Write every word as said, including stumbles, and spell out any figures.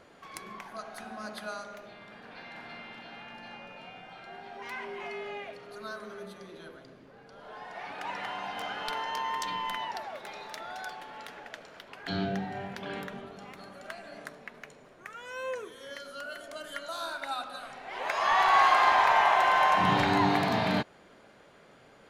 Fuck too much up. Tonight we're gonna change everything.